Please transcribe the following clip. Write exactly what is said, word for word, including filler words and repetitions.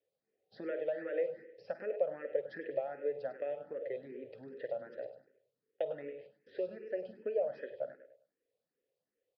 सोलह जुलाई वाले सफल परमाणु परीक्षण के बाद वे जापान को अकेली धूल चटाना चाहते। अब उन्हें सोवियत संघ की कोई आवश्यकता नहीं।